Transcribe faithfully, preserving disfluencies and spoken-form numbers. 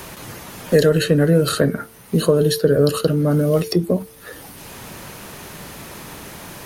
Era originario de Jena, hijo del historiador germano-báltico.